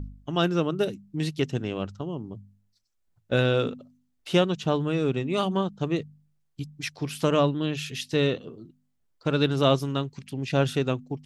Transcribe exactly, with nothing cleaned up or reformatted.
Ama aynı zamanda müzik yeteneği var, tamam mı? Ee, Piyano çalmayı öğreniyor ama tabii gitmiş kursları almış işte, Karadeniz ağzından kurtulmuş, her şeyden kurtulmuş.